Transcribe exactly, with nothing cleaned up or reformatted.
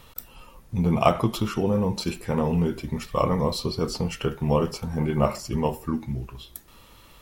Um den Akku zu schonen und sich keiner unnötigen Strahlung auszusetzen, stellt Moritz sein Handy nachts immer auf Flugmodus.